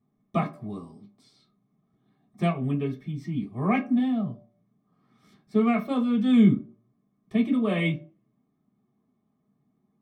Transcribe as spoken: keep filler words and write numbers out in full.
Backworlds. It's out on Windows P C right now. So without further ado, take it away.